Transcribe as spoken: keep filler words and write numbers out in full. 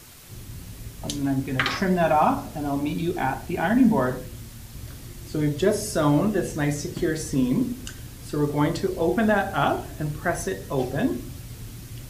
And I'm going to trim that off, and I'll meet you at the ironing board. So we've just sewn this nice secure seam. So we're going to open that up and press it open.